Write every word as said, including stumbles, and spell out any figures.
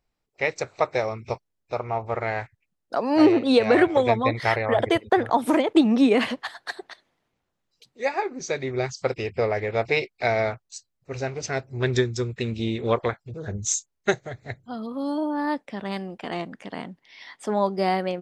kayak cepet ya untuk turnovernya, Hmm, kayak iya ya baru mau ngomong, pergantian karyawan berarti gitu-gitu. turnovernya tinggi ya. Ya bisa dibilang seperti itu lah gitu. Tapi eh, perusahaanku sangat menjunjung tinggi work life balance. Oh, keren, keren, keren. Semoga